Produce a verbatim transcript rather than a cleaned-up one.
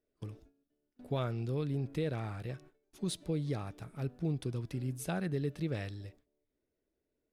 quando l'intera area fu spogliata al punto da utilizzare delle trivelle.